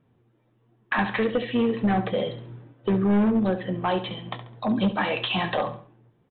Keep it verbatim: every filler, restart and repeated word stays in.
After the fuse melted, the room was enlightened only by a candle.